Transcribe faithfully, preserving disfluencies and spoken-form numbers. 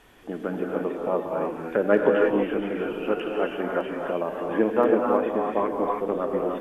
Niech będzie to dostawa i te najpotrzebniejsze rzeczy, także i gaz instalacji, związane właśnie z walką z koronawirusem.